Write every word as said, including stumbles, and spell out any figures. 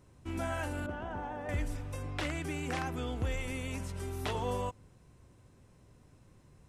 My life, baby, I will wait for